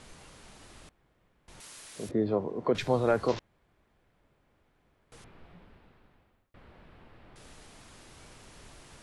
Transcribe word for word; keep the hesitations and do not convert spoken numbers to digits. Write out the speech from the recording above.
Ok, genre, quand tu penses à la Corse.